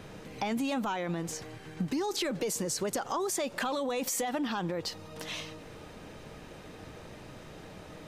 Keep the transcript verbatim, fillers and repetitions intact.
and the environment. Build your business with the OSE ColorWave seven hundred.